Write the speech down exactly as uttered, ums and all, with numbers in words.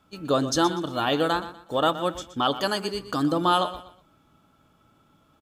Ganjam, Rayagada, Koraput, Malkangiri, Kandhamal